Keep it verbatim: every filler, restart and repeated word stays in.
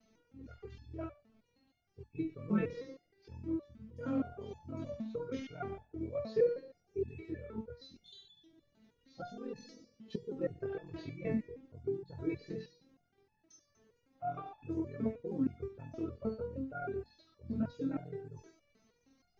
la posibilidad, porque esto no es ya una actividad no sobreclara como va a ser el eje de rotación. A su vez, yo puedo destacar lo siguiente, porque muchas veces a los gobiernos públicos, tanto departamentales como nacionales, lo